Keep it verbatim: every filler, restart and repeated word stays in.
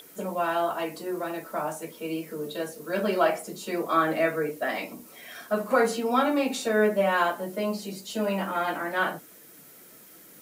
Once in a while, I do run across a kitty who just really likes to chew on everything. Of course, you want to make sure that the things she's chewing on are not